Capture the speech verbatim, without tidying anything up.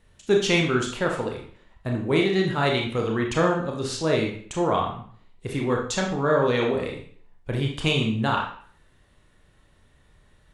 the chambers carefully and waited in hiding for the return of the slave Turan, if he were temporarily away, but he came not.